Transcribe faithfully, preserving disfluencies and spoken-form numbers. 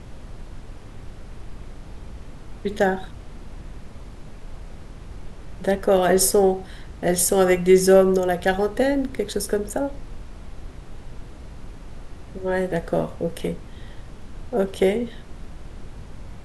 Plus tard. D'accord. Elles sont, elles sont avec des hommes dans la quarantaine, quelque chose comme ça? Ouais, d'accord. Ok. Ok.